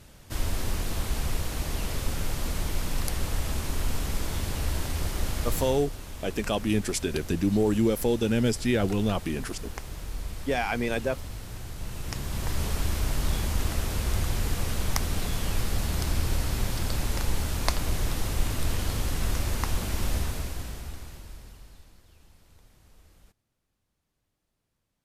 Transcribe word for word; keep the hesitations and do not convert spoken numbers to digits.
U F O, I think I'll be interested. If they do more U F O than M S G, I will not be interested. Yeah, I mean, I definitely...